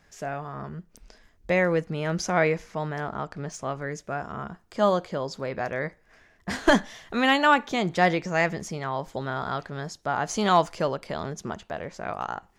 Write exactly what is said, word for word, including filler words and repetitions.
So, um, bear with me. I'm sorry if Full Metal Alchemist lovers, but uh, Kill la Kill's way better. I mean, I know I can't judge it because I haven't seen all of Full Metal Alchemist, but I've seen all of Kill la Kill, and it's much better, so uh,